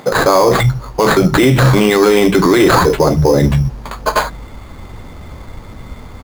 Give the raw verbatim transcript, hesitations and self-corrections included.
The house was a bit nearly into Greece at one point.